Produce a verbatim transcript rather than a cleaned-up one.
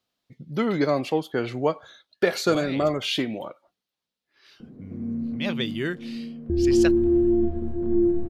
deux grandes choses que je vois personnellement ouais. là, chez moi. Là. Merveilleux. C'est certain.